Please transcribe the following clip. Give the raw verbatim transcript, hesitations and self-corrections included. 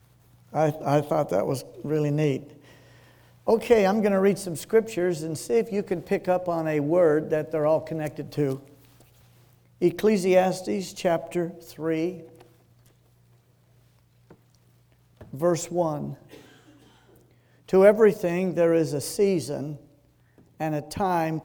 I, I thought that was really neat. Okay, I'm going to read some scriptures and see if you can pick up on a word that they're all connected to. Ecclesiastes chapter three, verse one. To everything there is a season and a time